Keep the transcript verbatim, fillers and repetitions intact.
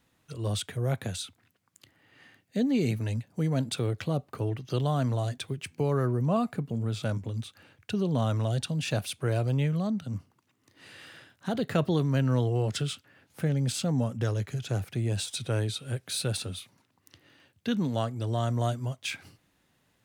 at Los Caracas. In the evening, we went to a club called The Limelight, which bore a remarkable resemblance to the Limelight on Shaftesbury Avenue, London. Had a couple of mineral waters, feeling somewhat delicate after yesterday's excesses. Didn't like the Limelight much.